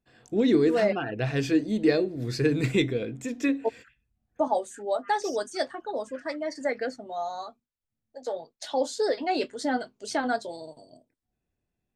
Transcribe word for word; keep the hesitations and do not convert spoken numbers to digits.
我以为他对，买的还是一点五升那个，这这不好说。但是我记得他跟我说，他应该是在一个什么那种超市，应该也不像不像那种